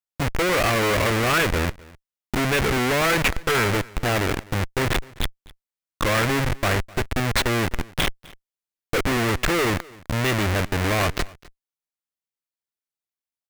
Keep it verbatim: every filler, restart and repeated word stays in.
Before our arrival, we met a large herd of cattle and horses, guarded by fifteen soldiers, but we were told many had been lost.